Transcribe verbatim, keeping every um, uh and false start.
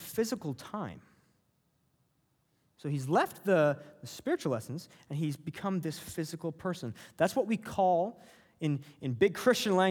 physical time. So he's left the, the spiritual lessons, and he's become this physical person. That's what we call, in, in big Christian language,